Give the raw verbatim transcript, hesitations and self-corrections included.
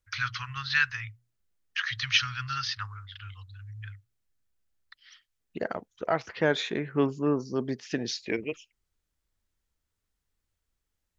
Platon'dan ziyade tüketim çılgınlığı da sinemayı öldürüyor olabilir, bilmiyorum. Ya artık her şey hızlı hızlı bitsin istiyoruz.